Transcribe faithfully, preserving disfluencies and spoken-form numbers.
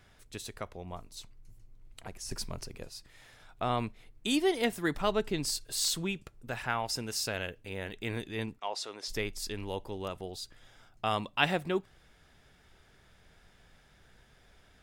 just a couple of months, like six months, I guess. Um, even if the Republicans sweep the House and the Senate, and in, in also in the states in local levels, um, I have no